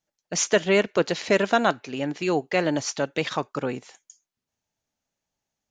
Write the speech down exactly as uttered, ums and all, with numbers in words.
Ystyrir bod y ffurf anadlu yn ddiogel yn ystod beichogrwydd.